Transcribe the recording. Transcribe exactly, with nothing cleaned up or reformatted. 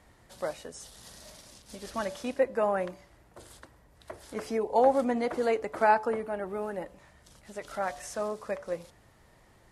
brushes. You just want to keep it going. If you over manipulate the crackle, you're going to ruin it because it cracks so quickly.